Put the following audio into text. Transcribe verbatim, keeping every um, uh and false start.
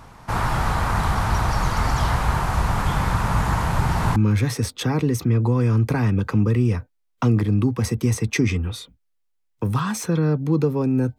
Mažasis Čarlis miegojo antrajame kambaryje, ant grindų pasitiesę čiužinius. Vasarą būdavo net